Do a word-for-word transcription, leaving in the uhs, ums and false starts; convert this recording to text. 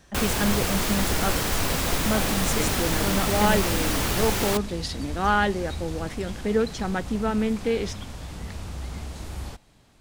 His handwritten things of others. Igual, de Marocos, de Senegal, de la población, pero llamativamente es